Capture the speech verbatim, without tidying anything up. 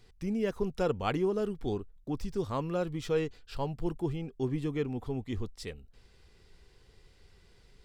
তিনি এখন তাঁর বাড়িওয়ালার উপর কথিত হামলার বিষয়ে সম্পর্কহীন অভিযোগের মুখোমুখি হচ্ছেন।